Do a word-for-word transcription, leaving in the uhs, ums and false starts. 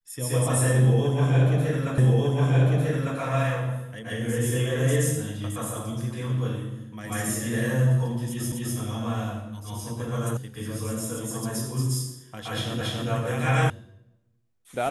Se é Se é uma uma série série boa, boa, vale a vale a pena pena, tacar, boa, vale a pena tacar raio. A A imersão imersão é esse, né? De passar muito tempo ali. Mas Mas se é, como tu disse, disse, não é uma, não são temporadas, episódios também são mais curtos. Acho que dá pra encarar.